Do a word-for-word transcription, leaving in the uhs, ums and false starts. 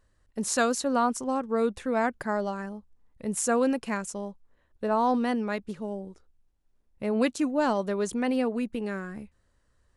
And so Sir Launcelot rode throughout Carlisle, and so in the castle, that all men might behold. And wit you well there was many a weeping eye.